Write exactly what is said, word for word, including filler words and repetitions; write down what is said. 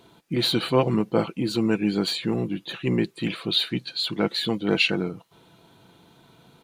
Il se forme par isomérisation du triméthylphosphite sous l'action de la chaleur.